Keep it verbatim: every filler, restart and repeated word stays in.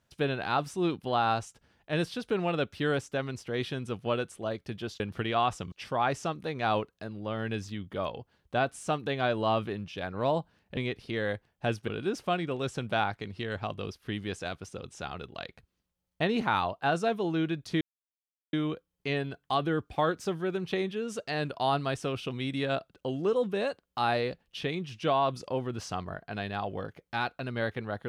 It's been an absolute blast. And it's just been one of the purest demonstrations of what it's like to just been pretty awesome. Try something out and learn as you go. That's something I love in general. And it here has been, it is funny to listen back and hear how those previous episodes sounded like. Anyhow, as I've alluded to in other parts of Rhythm Changes and on my social media a little bit, I changed jobs over the summer and I now work at an American record